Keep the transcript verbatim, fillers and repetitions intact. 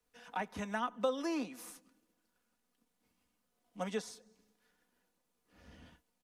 I cannot believe. Let me just,